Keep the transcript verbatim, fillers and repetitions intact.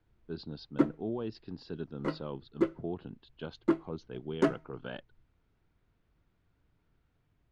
Businessmen always consider themselves important just because they wear a cravat.